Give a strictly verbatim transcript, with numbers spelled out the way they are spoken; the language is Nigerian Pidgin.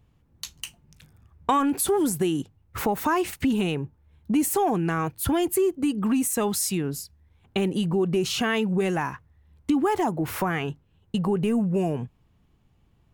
On Tuesday, for five p.m, the sun na twenty degrees Celsius and e go dey shine wella. The weather go fine, e go dey warm.